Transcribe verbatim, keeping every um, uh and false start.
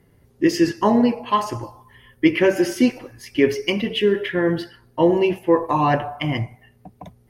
This is only possible because the sequence gives integer terms only for odd n.